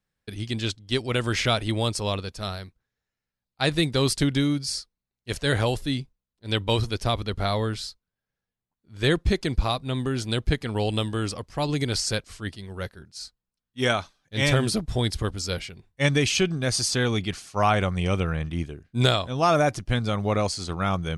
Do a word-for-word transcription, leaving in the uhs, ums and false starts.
that he can just get whatever shot he wants a lot of the time. I think those two dudes, if they're healthy and they're both at the top of their powers, their pick and pop numbers and their pick and roll numbers are probably going to set freaking records. Yeah. In and, terms of points per possession. And they shouldn't necessarily get fried on the other end either. No. And a lot of that depends on what else is around them.